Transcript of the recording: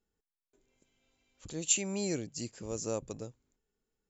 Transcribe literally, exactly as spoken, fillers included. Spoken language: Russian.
включи мир дикого запада